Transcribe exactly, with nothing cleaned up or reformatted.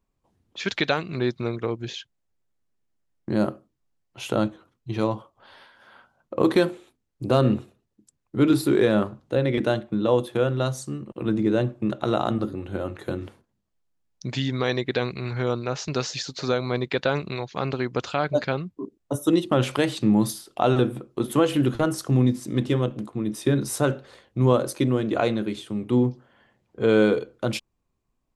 Ich würde Gedanken lesen dann, glaube ich. Ja, stark. Ich auch. Okay, dann würdest du eher deine Gedanken laut hören lassen oder die Gedanken aller anderen hören können? Wie meine Gedanken hören lassen, dass ich sozusagen meine Gedanken auf andere übertragen kann. Dass du nicht mal sprechen musst. Alle, also zum Beispiel, du kannst kommuniz mit jemandem kommunizieren. Es ist halt nur, es geht nur in die eine Richtung. Du, äh, anstatt